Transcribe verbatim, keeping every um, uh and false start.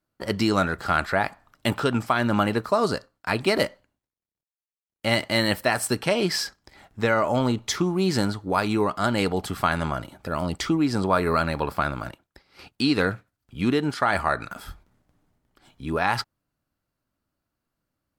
a deal under contract and couldn't find the money to close it. I get it. And, and if that's the case, there are only two reasons why you are unable to find the money. There are only two reasons why you're unable to find the money. Either you didn't try hard enough. You asked